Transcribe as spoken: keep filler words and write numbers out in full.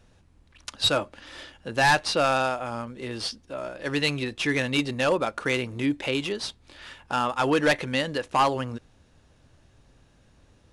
So that uh, um, is uh, everything that you're going to need to know about creating new pages. Uh, I would recommend that following